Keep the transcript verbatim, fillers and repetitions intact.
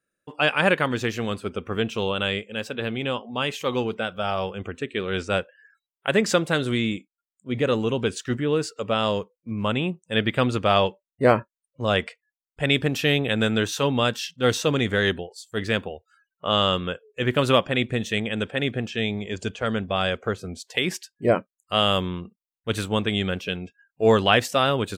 I, I had a conversation once with the provincial, and I and I said to him, you know, my struggle with that vow in particular is that I think sometimes we we get a little bit scrupulous about money, and it becomes about yeah like penny pinching, and then there's so much there's so many variables. For example, um, it becomes about penny pinching, and the penny pinching is determined by a person's taste, yeah, um, which is one thing you mentioned, or lifestyle, which is